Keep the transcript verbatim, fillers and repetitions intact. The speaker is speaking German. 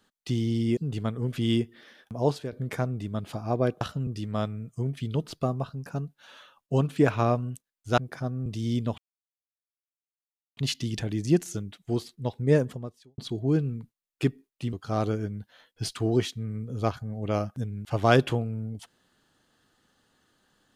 die, die man irgendwie auswerten kann, die man verarbeiten kann, die man irgendwie nutzbar machen kann. Und wir haben Sachen kann, die noch nicht digitalisiert sind, wo es noch mehr Informationen zu holen gibt, die gerade in historischen Sachen oder in Verwaltungen